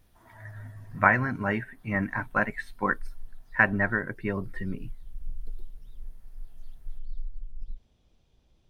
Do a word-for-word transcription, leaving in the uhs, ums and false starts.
Violent life and athletic sports had never appealed to me.